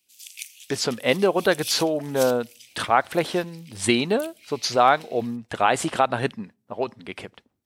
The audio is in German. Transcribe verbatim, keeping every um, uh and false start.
bis zum Ende runtergezogene Tragflächensehne sozusagen um dreißig Grad nach hinten, nach unten gekippt.